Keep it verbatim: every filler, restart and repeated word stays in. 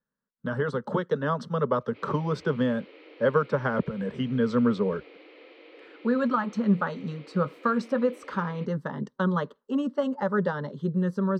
Now here's a quick announcement about the coolest event ever to happen at Hedonism Resort. We would like to invite you to a first-of-its-kind event unlike anything ever done at Hedonism Resort.